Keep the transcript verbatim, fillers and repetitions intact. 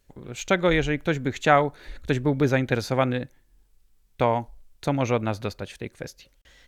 z czego, jeżeli ktoś by chciał, ktoś byłby zainteresowany, to co może od nas dostać w tej kwestii?